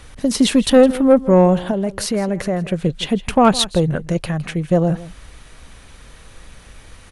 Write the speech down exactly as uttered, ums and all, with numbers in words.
Since his return from abroad, Alexei Alexandrovich had twice been at their country villa.